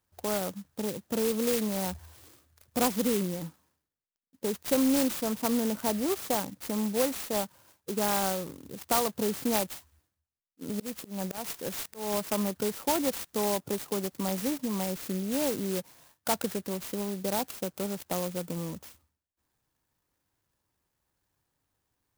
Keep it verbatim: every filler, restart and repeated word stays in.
такое проявление прозрения. То есть чем меньше он со мной находился, тем больше я стала прояснять зрительно, да, что со мной происходит, что происходит в моей жизни, в моей семье, и как из этого всего выбираться, тоже стала задумываться.